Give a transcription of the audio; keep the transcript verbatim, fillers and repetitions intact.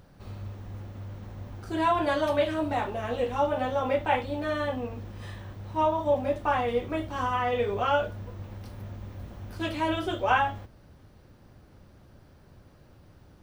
คือถ้าวันนั้นเราไม่ทำแบบนั้นหรือถ้าวันนั้นเราไม่ไปที่นั่นพ่อก็คงไม่ไปไม่พายหรือว่าคือแค่รู้สึกว่า